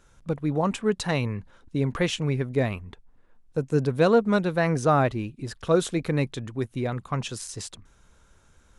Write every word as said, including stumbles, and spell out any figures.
But we want to retain the impression we have gained, that the development of anxiety is closely connected with the unconscious system.